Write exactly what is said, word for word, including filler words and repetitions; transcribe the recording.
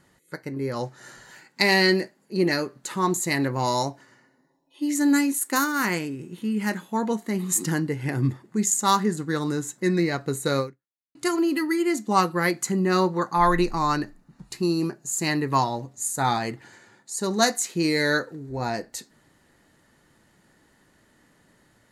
fucking deal. And, you know, Tom Sandoval, he's a nice guy. He had horrible things done to him. We saw his realness in the episode. Don't need to read his blog, right, to know we're already on Team Sandoval side. So let's hear what